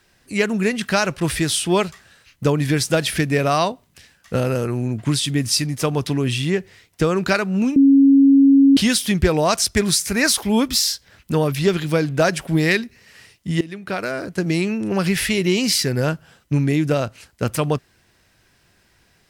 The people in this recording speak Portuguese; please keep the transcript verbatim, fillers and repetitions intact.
E era um grande cara, professor da Universidade Federal, no curso de Medicina e Traumatologia. Então era um cara muito quisto em Pelotas, pelos três clubes, não havia rivalidade com ele. E ele é um cara também, uma referência, né, no meio da, da traumatologia.